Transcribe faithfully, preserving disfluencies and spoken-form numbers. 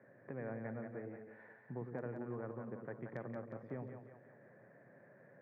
Te me dan ganas de buscar algún lugar donde practicar natación.